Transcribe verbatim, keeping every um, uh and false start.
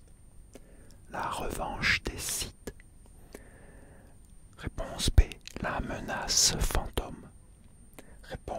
La revanche des Sith. Réponse B. La menace fantôme. Réponse